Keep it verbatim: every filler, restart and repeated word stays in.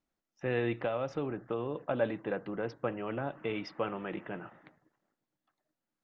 Se dedicaba sobre todo a la literatura española e hispanoamericana.